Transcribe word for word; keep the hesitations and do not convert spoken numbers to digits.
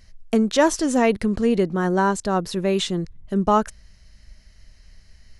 And just as I had completed my last observation and box